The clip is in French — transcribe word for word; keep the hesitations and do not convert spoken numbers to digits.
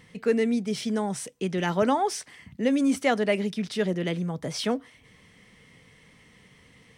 L'économie, des finances et de la relance, le ministère de l'Agriculture et de l'Alimentation